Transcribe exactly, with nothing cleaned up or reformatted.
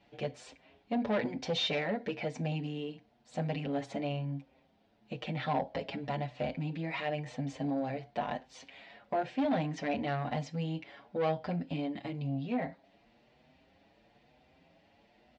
It's important to share because maybe somebody listening, it can help, it can benefit. Maybe you're having some similar thoughts or feelings right now as we welcome in a new year.